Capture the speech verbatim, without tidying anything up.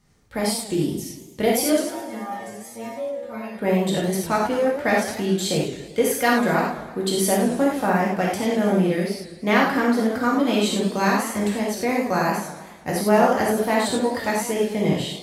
Pressed beads. Preziosa is the standing product range of this popular pressed bead shape. This gumdrop, which is seven point five by ten millimeters, now comes in a combination of glass and transparent glass, as well as a fashionable cassé finish.